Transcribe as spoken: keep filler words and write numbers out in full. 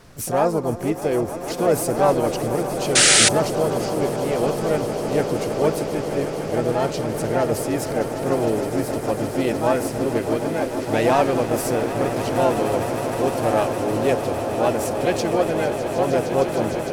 S razlogom pitaju što je sa Galdovačkim vrtićem i zašto on još uvijek nije otvoren, iako ću podsjetiti, gradonačelnica grada Siska je prvo u listopadu dvije tisuće dvadeset druge. godine najavila da se vrtić Galdovo otvara u ljeto dvadeset treće. godine, onda je potom